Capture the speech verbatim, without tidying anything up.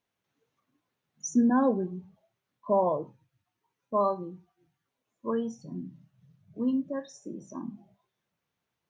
Snowy, cold, foggy, freezing, winter season.